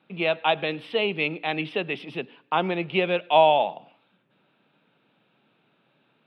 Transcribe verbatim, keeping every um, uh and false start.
give. I've been saving. And he said this. He said, I'm going to give it all.